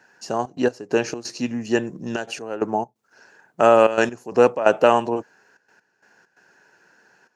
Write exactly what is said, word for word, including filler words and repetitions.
ça, il y a certaines choses qui lui viennent naturellement. Euh, il ne faudrait pas attendre